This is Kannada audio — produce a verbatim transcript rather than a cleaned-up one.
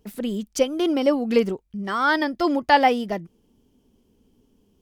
ರೆಫ್ರಿ ಚೆಂಡಿನ್ ಮೇಲೆ ಉಗುಳಿದ್ರು. ನಾನಂತೂ ಮುಟ್ಟಲ್ಲ ಈಗದ್!